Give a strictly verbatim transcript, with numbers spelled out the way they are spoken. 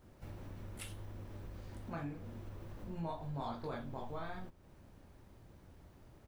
มันหมอหมอตรวจบอกว่า